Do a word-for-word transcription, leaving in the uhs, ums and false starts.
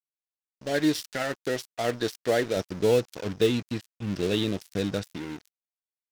Various characters are described as gods or deities in the Legend of Zelda series.